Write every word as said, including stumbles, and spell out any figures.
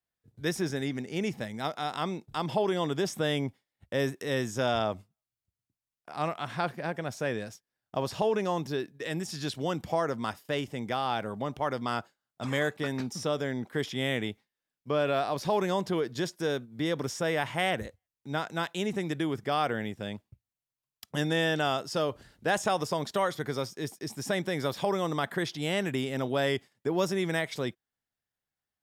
this isn't even anything. I, I, I'm I'm holding on to this thing as as uh, I don't how how can I say this? I was holding on to, and this is just one part of my faith in God, or one part of my American Southern Christianity. But uh, I was holding on to it just to be able to say I had it, not not anything to do with God or anything. And then, uh, so that's how the song starts, because I was, it's it's the same thing as I was holding on to my Christianity in a way that wasn't even actually.